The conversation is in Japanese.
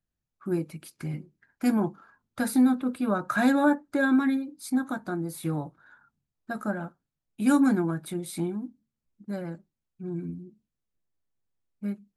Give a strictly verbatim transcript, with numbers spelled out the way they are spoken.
増えてきて。でも、私の時は会話ってあまりしなかったんですよ。だから、読むのが中心で、うん。で、